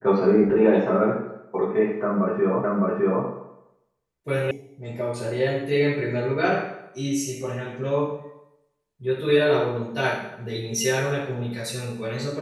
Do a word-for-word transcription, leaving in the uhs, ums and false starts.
Causaría intriga de saber por qué es tan vacío, tan vacío. Pues me causaría intriga en primer lugar y si, por ejemplo, yo tuviera la voluntad de iniciar una comunicación con esa